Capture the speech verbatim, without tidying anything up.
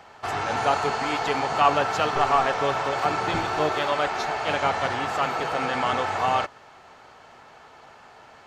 का तो बीच मुकाबला चल रहा है दोस्तों। अंतिम दो गेंदों में छक्के लगाकर ईशान किशन ने मानो भार